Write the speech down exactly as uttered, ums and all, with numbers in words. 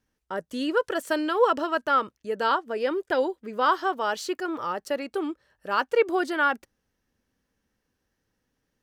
अतीव प्रसन्नौ अभवतां यदा वयं तौ विवाहवार्षिकम् आचरितुं रात्रिभोजनार्थं